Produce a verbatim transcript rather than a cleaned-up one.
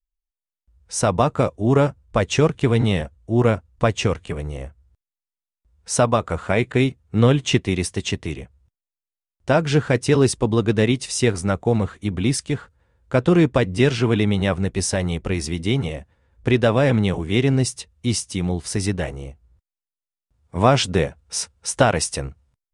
Собака Ура, подчеркивание, Ура, подчеркивание. Собака Хайкой, ноль четыреста четыре. Также хотелось поблагодарить всех знакомых и близких, которые поддерживали меня в написании произведения, придавая мне уверенность и стимул в созидании. Ваш Д. С. Старостин.